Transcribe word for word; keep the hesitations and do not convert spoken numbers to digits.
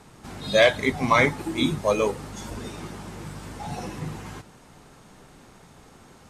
That it might be hollow.